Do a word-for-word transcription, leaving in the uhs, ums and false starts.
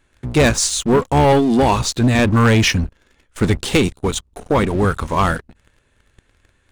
Guests were all lost in admiration, for the cake was quite a work of art.